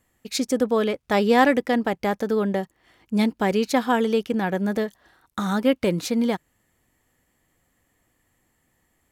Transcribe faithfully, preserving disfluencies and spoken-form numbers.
പ്രതീക്ഷിച്ചതുപോലെ തയ്യാറെടുക്കാൻ പറ്റാത്തതുകൊണ്ട് ഞാൻ പരീക്ഷാ ഹാളിലേക്ക് നടന്നത് ആകെ ടെൻഷനിലാ.